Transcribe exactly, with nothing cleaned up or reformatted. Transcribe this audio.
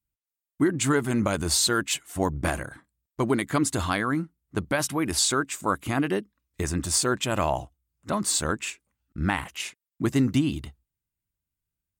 We're driven by the search for better. But when it comes to hiring, the best way to search for a candidate isn't to search at all. Don't search. Match with Indeed.